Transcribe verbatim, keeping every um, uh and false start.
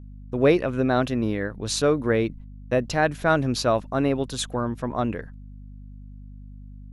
The weight of the mountaineer was so great that Tad found himself unable to squirm from under.